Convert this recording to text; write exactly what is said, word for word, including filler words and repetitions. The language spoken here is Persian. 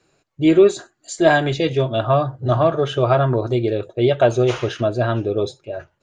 دیروز مثل همیشه جمعه‌ها ناهار رو شوهرم به عهده گرفت و یه غذای خوشمزه هم درست کرد.